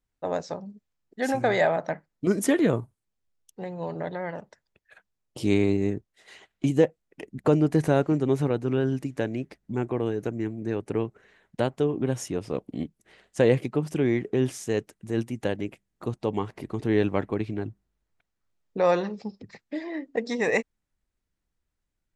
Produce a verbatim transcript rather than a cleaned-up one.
todo eso. Yo nunca vi Sí. Avatar, ¿No, ¿En serio? ninguno, la verdad. Que... Y de- cuando te estaba contando hace rato lo del Titanic, me acordé también de otro dato gracioso. Mm, ¿Sabías que construir el set del Titanic costó más que construir el barco original? LOL. Aquí